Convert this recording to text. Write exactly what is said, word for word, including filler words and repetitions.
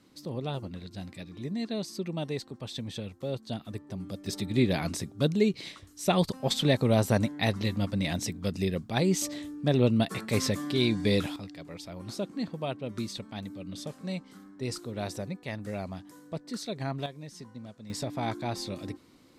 कस्तो होला भनेर जानकारी लिने र सुरुमा देशको पश्चिमी सहर जहाँ अधिकतम बत्तीस डिग्री र आंशिक बदली, साउथ अस्ट्रेलियाको राजधानी एडिलेडमा पनि आंशिक बदली र बाइस, मेलबर्नमा एक्काइस केही बेर हल्का वर्षा हुन सक्ने, होबार्टमा बीस र पानी पर्न सक्ने, देशको राजधानी क्यानबरामा पच्चीस र घाम लाग्ने, सिडनीमा पनि सफा आकाश र अधिक